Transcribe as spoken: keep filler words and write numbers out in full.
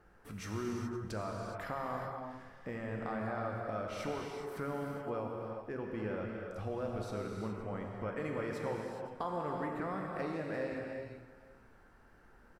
drew dot com, and I have a short film. Well, it'll be a whole episode at one point, but anyway, it's called I'm on a Recon, A M A